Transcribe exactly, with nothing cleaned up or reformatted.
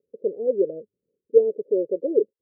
It's an argument. The officer is a brute.